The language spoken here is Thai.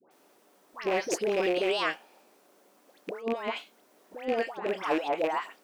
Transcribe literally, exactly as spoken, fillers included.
หนังสือพิมพ์วันนี้หรือยังรู้ไหมเรื่องนั้นเป็นข่าวใหญ่ไปแล้ว